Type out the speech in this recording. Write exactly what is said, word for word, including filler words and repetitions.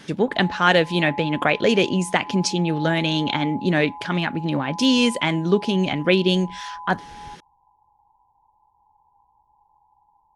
your book, and part of, you know, being a great leader is that continual learning and, you know, coming up with new ideas and looking and reading other